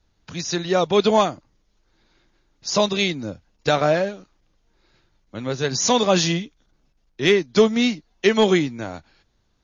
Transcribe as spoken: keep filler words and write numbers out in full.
Priscilla Baudouin, Sandrine Tarrer, Mademoiselle Sandra J et Domi et Maureen.